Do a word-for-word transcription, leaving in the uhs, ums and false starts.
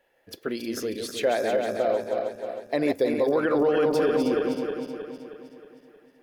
It's pretty easily just chat about anything, but we're going to roll into the